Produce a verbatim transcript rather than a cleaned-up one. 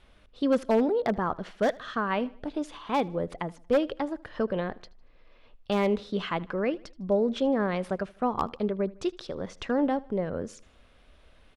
He was only about a foot high, but his head was as big as a coconut, and he had great bulging eyes like a frog and a ridiculous turned-up nose.